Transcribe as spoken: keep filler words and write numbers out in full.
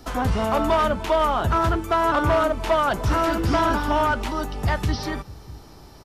I'm on a bond, I'm on a bond, just a good hard look at the shit